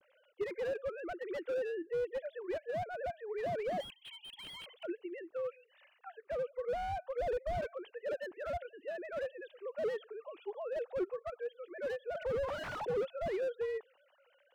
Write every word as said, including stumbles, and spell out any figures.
tiene que ver con el mantenimiento del, de, de la seguridad ciudadana, de la seguridad vial. Establecimientos afectados por la, por la LEPAR, con especial atención a la presencia de menores en estos locales, con el consumo de alcohol por parte de estos menores, la, o los horarios de